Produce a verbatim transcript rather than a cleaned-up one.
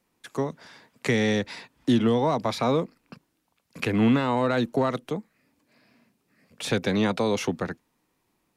que y luego ha pasado que en una hora y cuarto se tenía todo súper